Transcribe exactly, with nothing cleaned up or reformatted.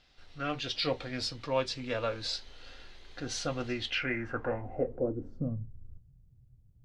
Now I'm just dropping in some brighter yellows because some of these trees are being hit by the sun.